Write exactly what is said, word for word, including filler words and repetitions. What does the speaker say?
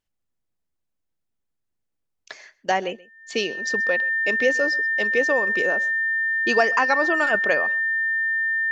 Dale, sí, súper. ¿Empiezo, empiezo o empiezas? Igual, hagamos uno de prueba.